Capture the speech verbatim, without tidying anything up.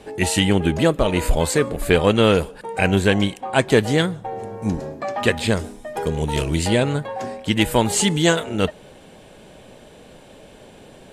Essayons de bien parler français pour faire honneur à nos amis acadiens, ou cadjiens, comme on dit en Louisiane, qui défendent si bien notre